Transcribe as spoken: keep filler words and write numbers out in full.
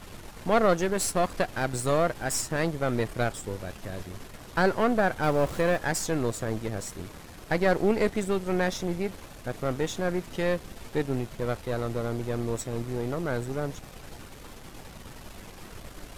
ما راجع به ساخت ابزار از سنگ و مفرق صحبت کردیم. الان در اواخر عصر نوسنگی هستیم. اگر اون اپیزود رو نشنیدید حتما بشنوید که بدونید که وقتی الان دارم میگم نوسنگی و اینا منظورم